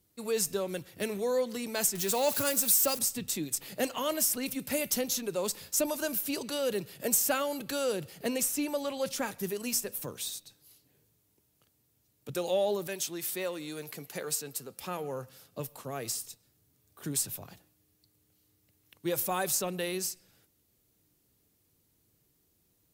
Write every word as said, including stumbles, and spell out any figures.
wisdom and, and worldly messages, all kinds of substitutes. And honestly, if you pay attention to those, some of them feel good and, and sound good, and they seem a little attractive, at least at first. But they'll all eventually fail you in comparison to the power of Christ crucified. We have five Sundays